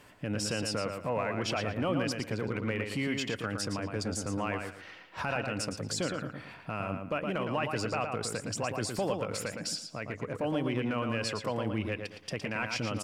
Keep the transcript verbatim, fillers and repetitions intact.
in the sense of, oh, I wish I had known this because it would have made a huge difference in my business and life had I done something sooner. Um, but, you know, life is about those things. Life is full of those things. Like, if, if only we had known this, or if only we had taken action on